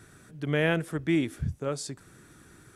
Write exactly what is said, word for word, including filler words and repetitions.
Demand for beef thus